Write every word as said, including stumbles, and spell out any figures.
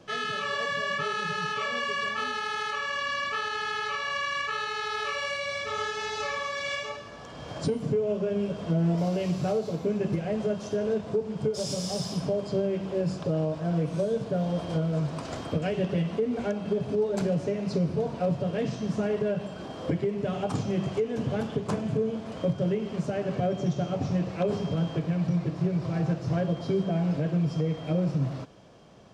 Zugführerin äh, Marlene Klaus erkundet die Einsatzstelle. Gruppenführer vom ersten Fahrzeug ist der Erik Wolf, der äh, bereitet den Innenangriff vor und wir sehen sofort auf der rechten Seite beginnt der Abschnitt Innenbrandbekämpfung, auf der linken Seite baut sich der Abschnitt Außenbrandbekämpfung bzw. zweiter Zugang Rettungsweg außen.